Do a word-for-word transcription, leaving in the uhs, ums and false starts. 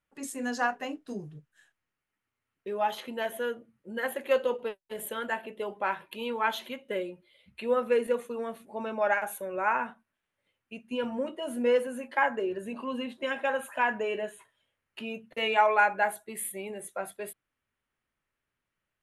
piscina já tem tudo. Eu acho que nessa, nessa que eu estou pensando, aqui tem o parquinho, eu acho que tem. Que uma vez eu fui uma comemoração lá e tinha muitas mesas e cadeiras. Inclusive, tem aquelas cadeiras que tem ao lado das piscinas para as pessoas.